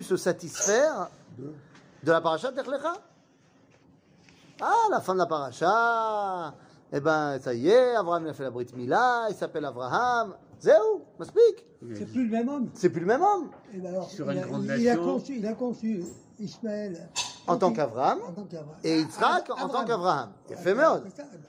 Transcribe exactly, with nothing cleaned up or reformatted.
se satisfaire de la paracha Lech Lecha. Ah, la fin de la paracha, eh ben, ça y est, Abraham a fait la Brit Mila, il s'appelle Abraham. Zéou, m'explique. C'est plus le même homme. C'est plus le même homme. Et ben alors, Sur il, une a, grande il, a conçu, il a conçu Ismaël en tant qu'Abraham et Yitzhak en tant qu'Abraham. Il a fait meurtre.